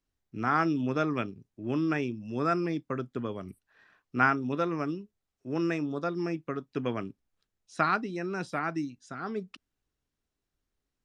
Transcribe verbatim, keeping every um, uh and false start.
நான் முதல்வன், உன்னை முதன்மைப்படுத்துபவன். நான் முதல்வன், உன்னை முதன்மைப்படுத்துபவன். சாதி என்ன சாதி? சாமிக்கு